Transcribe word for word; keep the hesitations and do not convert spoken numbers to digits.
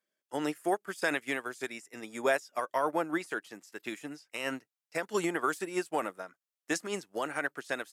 Only four percent of universities in the U S are R one research institutions, and Temple University is one of them. This means one hundred percent of